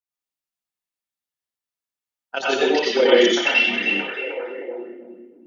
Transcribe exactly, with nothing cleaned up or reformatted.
As they walked away,